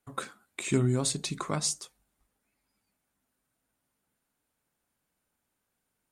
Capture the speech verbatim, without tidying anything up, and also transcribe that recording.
Curiosity Quest?